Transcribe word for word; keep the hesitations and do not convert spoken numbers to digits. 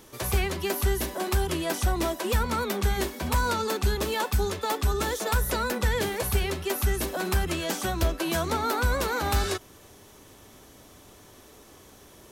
Sevgisiz ömür yaşamak yamandır. Malı dünya pulda buluş asandır. Sevgisiz ömür yaşamak yaman.